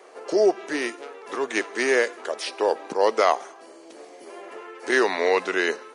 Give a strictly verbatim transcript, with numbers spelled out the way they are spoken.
kupi, drugi pije, kad što proda. Piju mudri,